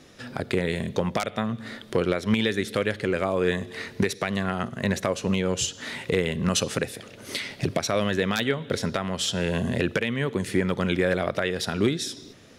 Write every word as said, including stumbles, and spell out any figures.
a que compartan pues, las miles de historias que el legado de, de España en Estados Unidos eh, nos ofrece. El pasado mes de mayo presentamos eh, el premio, coincidiendo con el Día de la Batalla de San Luis.